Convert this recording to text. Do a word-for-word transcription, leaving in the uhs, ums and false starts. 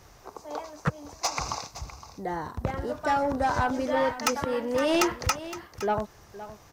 Saya screenshot. Dah, kita udah ambil loot di sini. Long, long.